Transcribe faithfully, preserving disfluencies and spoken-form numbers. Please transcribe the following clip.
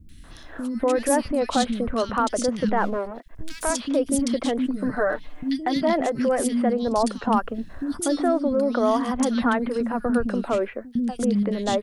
before addressing a question to her papa just at that moment, first taking his attention from her, and then adroitly setting them all to talking, until the little girl had had time to recover her composure, at least in a nice